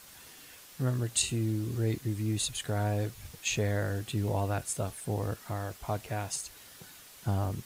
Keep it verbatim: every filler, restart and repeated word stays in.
Remember to rate, review, subscribe, share, do all that stuff for our podcast. Um,